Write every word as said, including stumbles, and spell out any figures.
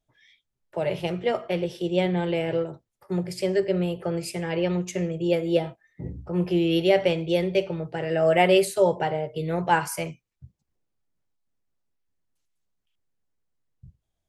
por ejemplo, elegiría no leerlo. Como que siento que me condicionaría mucho en mi día a día, como que viviría pendiente como para lograr eso o para que no pase.